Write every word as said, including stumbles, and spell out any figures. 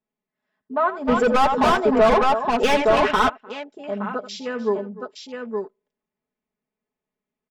Mount Elizabeth Hospital, A M K Hub, and Berkshire Road.